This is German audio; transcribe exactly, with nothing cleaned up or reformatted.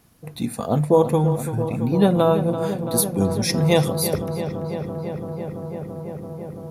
Die Verantwortung für die Niederlage des böhmischen Heeres.